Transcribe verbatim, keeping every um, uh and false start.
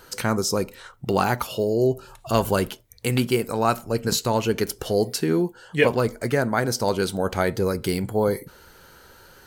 It's kind of this like black hole of like indie game, a lot like nostalgia gets pulled to. Yep. But like again, my nostalgia is more tied to like Game Boy.